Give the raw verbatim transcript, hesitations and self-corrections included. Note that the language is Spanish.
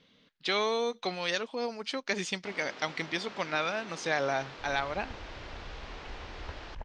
Yo, como ya lo juego mucho, casi siempre que, aunque empiezo con nada, no sé, a la, a la hora,